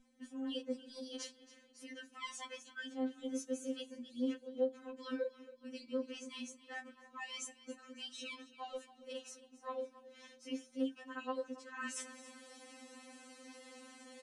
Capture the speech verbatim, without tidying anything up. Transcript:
Before the niche, through the price of its content for the specific meaningful problem with a new business that requires the combination of these both to think about the task.